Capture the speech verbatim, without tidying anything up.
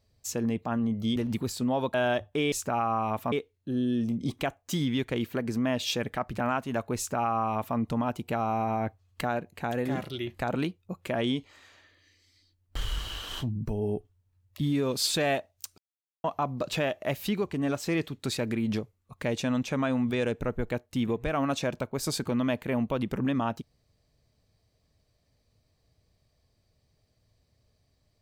nei panni di, di questo nuovo uh, e sta e l, i cattivi, ok, i Flag Smasher capitanati da questa fantomatica Car- Carly. Carly Carly, ok. Pff, boh, io se ab- cioè è figo che nella serie tutto sia grigio, ok, cioè non c'è mai un vero e proprio cattivo, però a una certa questo secondo me crea un po' di problematica.